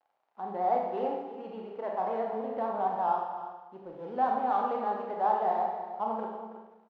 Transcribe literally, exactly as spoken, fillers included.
அந்த games CD விற்கிற கடையை மூடிட்டாங்களாண்டா. இப்போ எல்லாமே ஆன்லைன் ஆகிட்டதால அவங்களுக்கு